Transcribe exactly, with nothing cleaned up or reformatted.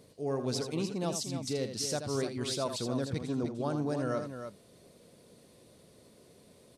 Or was there anything else you did to separate yourself so when they're picking the one winner of